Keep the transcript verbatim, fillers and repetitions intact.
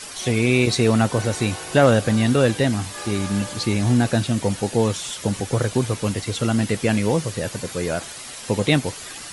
Sí, sí, una cosa así. Claro, dependiendo del tema. Si, si es una canción con pocos, con pocos recursos, ponte si es solamente piano y voz, o sea, eso te puede llevar poco tiempo.